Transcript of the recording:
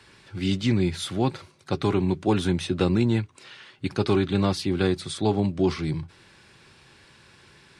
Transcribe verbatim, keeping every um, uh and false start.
в единый свод, которым мы пользуемся доныне и который для нас является Словом Божиим.